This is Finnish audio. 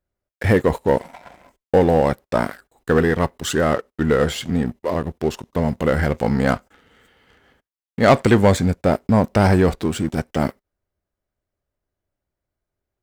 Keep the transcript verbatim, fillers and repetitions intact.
heikohko olo, että kun käveli rappusia ylös, niin alkoi puuskuttamaan paljon helpommin. Ja, niin ajattelin vaan sinne, että no tämähän johtuu siitä, että